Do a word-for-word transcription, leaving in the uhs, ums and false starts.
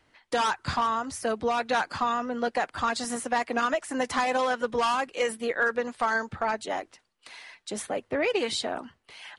dot com. So blog dot com and look up Consciousness of Economics. And the title of the blog is The Urban Farm Project, just like the radio show.